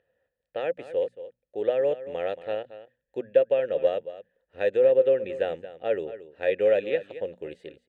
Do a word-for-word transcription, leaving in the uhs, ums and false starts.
তাৰ পিছত কোলাৰত মাৰাঠা, কুদ্দাপাৰ নবাব, হায়দৰাবাদৰ নিজাম আৰু হায়দৰ আলীয়ে শাসন কৰিছিল।